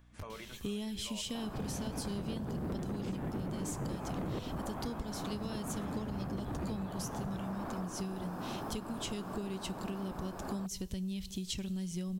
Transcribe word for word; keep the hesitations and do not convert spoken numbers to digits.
И я ощущаю пульсацию вен, как подводник-кладоискатель. Этот образ вливается в горло глотком, густым ароматом зерен. Тягучая горечь укрыла платком цвета нефти и чернозема.